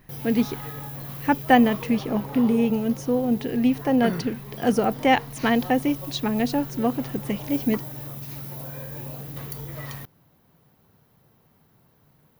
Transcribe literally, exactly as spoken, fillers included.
Und ich habe dann natürlich auch gelegen und so und lief dann natürlich, also ab der zweiunddreißigsten Schwangerschaftswoche tatsächlich mit